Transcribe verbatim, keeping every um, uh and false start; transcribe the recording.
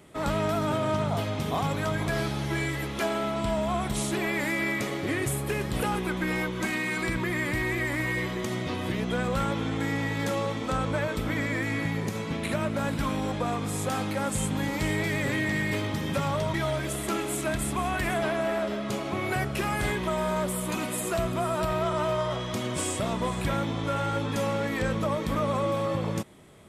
Zakasni, dao joj srce svoje, neka ima srca dva, samo kada njoj je dobro.